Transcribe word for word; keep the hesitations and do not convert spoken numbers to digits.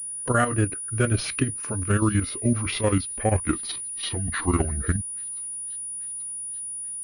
sprouted, then escaped from various oversized pockets, some trailing hank.